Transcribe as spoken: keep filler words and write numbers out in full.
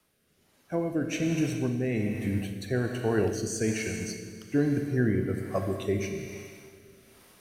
However, changes were made due to territorial cessations during the period of publication.